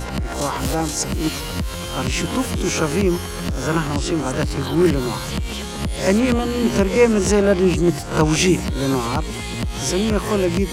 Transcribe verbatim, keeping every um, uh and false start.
או עמדה מקצועית, על שיתוף תושבים, אז אנחנו עושים ועדת היגוי לנוער. אני, אם אני מתרגם את זה לתאוג'יה לנוער, אז אני יכול להגיד